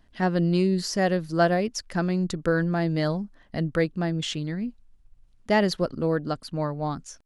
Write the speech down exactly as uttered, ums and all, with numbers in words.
Have a new set of Luddites coming to burn my mill and break my machinery? That is what Lord Luxmore wants.